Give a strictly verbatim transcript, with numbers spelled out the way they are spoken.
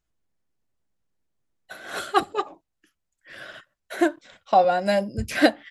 好吧，那那这